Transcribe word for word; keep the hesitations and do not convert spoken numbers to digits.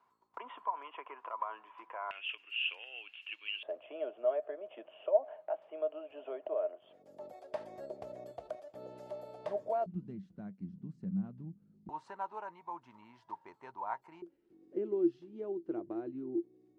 Principalmente aquele trabalho de ficar sobre o sol, distribuindo os santinhos, não é permitido, só acima dos dezoito anos. No quadro Destaques do Senado, o senador Aníbal Diniz, do P T do Acre, elogia o trabalho